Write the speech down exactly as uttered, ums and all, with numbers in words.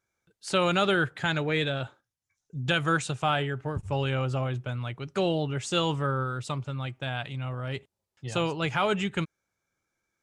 So another kind of way to diversify your portfolio has always been like with gold or silver or something like that, you know, right? Yes. So like, how would you com-